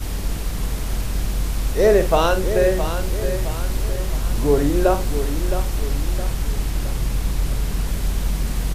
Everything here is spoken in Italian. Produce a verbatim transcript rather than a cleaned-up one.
elefante, elefante, gorilla, gorilla, gorilla.